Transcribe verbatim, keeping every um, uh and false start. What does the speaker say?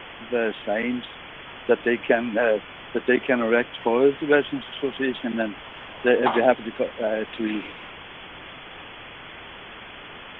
the signs that they can uh, that they can erect for the Residents Association, and they'd be happy to uh, to